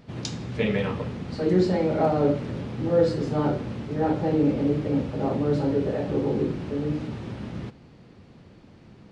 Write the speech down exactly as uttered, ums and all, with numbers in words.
Fannie Mae envelope. So you're saying uh, MERS is not, you're not claiming anything about MERS under the equitable relief?